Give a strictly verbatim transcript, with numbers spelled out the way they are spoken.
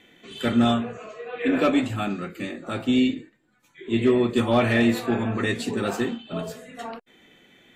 करना, इनका भी ध्यान रखें ताकि ये जो त्योहार है इसको हम बड़े अच्छी तरह से मना सकें।